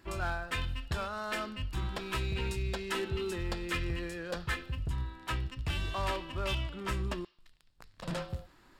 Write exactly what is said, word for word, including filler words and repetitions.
life completely of the good.